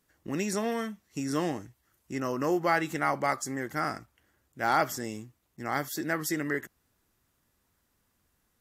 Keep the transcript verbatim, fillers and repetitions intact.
when he's on, he's on. You know, nobody can outbox Amir Khan that I've seen. You know, I've never seen Amir Khan.